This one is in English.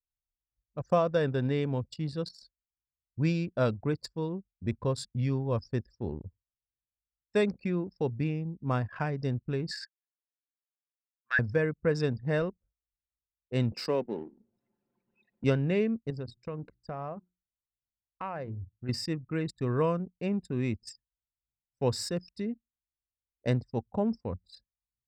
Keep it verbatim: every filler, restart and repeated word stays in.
Our Father, in the name of Jesus, we are grateful because you are faithful. Thank you for being my hiding place, my very present help in trouble. Your name is a strong tower. I receive grace to run into it for safety and for comfort